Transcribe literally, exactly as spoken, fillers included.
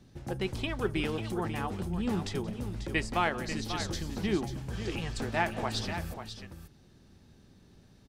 but they can't reveal if you are now immune to it. This virus is just too new to answer that question.